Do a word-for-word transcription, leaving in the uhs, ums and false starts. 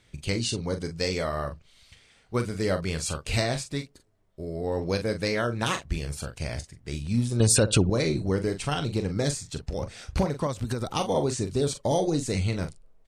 whether they are whether they are being sarcastic or whether they are not being sarcastic. They use it in such a way where they're trying to get a message, a point, point across, because I've always said there's always a hint of